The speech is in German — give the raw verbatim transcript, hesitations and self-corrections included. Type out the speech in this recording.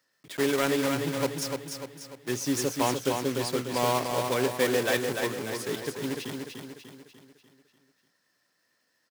Trailrunning am Hip-Hop, das ist eine Veranstaltung, die sollte man auf alle Fälle live verfolgen. Das ist echt eine coole Geschichte.